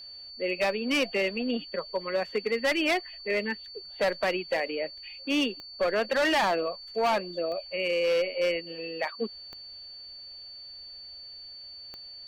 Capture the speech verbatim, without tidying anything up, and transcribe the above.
del gabinete de ministros como las secretarías deben ser paritarias. Y, por otro lado, cuando eh, en la justicia